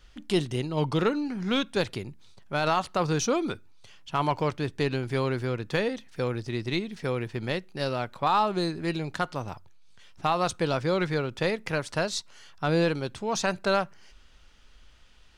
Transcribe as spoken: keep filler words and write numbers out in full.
gildin og grunn hlutverkin verða alltaf þau sömu, sama hvort við spilum fjórir fjórir tveir, fjórir þrír þrír, fjórir fimm eitt eða hvað við viljum kalla það. Það að spila fjórir fjórir tveir krefst þess að við erum með tvo sentera